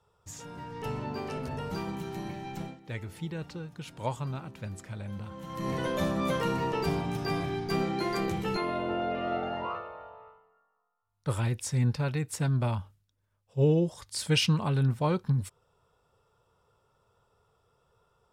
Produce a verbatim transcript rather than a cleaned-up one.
Der gefiederte, gesprochene Adventskalender. dreizehnter Dezember. Hoch zwischen allen Wolken.